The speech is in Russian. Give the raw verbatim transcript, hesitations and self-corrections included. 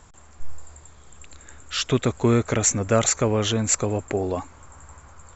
что такое краснодарского женского пола